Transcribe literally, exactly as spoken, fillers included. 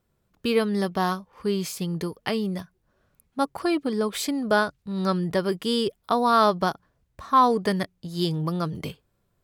ꯄꯤꯔꯝꯂꯕ ꯍꯨꯏꯁꯤꯡꯗꯨ ꯑꯩꯅ ꯃꯈꯣꯏꯕꯨ ꯂꯧꯁꯤꯟꯕ ꯉꯝꯗꯕꯒꯤ ꯑꯋꯥꯕ ꯐꯥꯎꯗꯅ ꯌꯦꯡꯕ ꯉꯝꯗꯦ꯫